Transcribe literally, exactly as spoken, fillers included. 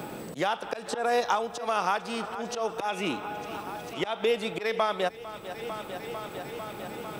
या तो कल्चर है आऊं चवा हाजी तू चो काजी या बे जी गिरेबा में